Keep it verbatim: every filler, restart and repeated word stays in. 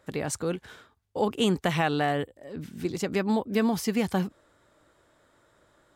för deras skull. Och inte heller, jag, jag måste ju veta